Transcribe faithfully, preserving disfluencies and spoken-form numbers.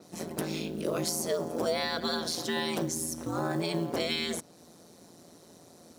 Your silk web of strength spun in biz.